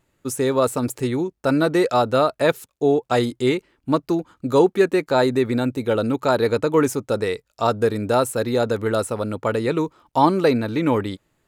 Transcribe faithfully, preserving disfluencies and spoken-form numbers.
ಸೇವಾ ಸಂಸ್ಥೆಯು ತನ್ನದೇ ಆದ ಎಫ್ಒಐಎ ಮತ್ತು ಗೌಪ್ಯತೆ ಕಾಯಿದೆ ವಿನಂತಿಗಳನ್ನು ಕಾರ್ಯಗತಗೊಳಿಸುತ್ತದೆ, ಆದ್ದರಿಂದ ಸರಿಯಾದ ವಿಳಾಸವನ್ನು ಪಡೆಯಲು ಆನ್ಲೈನ್ನಲ್ಲಿ ನೋಡಿ.